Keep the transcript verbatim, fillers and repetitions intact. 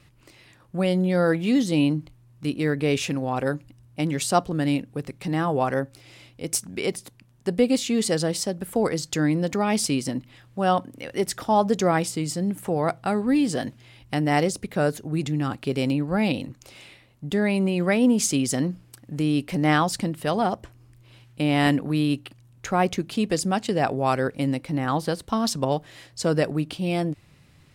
When you're using the irrigation water and you're supplementing with the canal water, it's it's the biggest use, as I said before, is during the dry season. Well, it's called the dry season for a reason, and that is because we do not get any rain. During the rainy season, the canals can fill up, and we try to keep as much of that water in the canals as possible so that we can